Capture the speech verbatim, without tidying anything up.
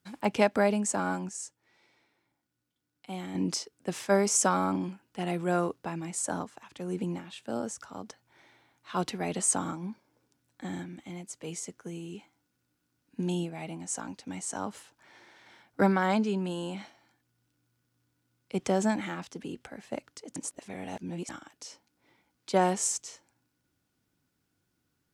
I kept writing songs. And the first song that I wrote by myself after leaving Nashville is called How to Write a Song. Um, and it's basically me writing a song to myself, reminding me it doesn't have to be perfect. It's the maybe not. Just